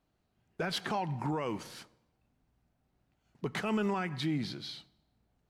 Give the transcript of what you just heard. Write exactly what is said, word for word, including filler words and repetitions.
That's called growth. Becoming like Jesus.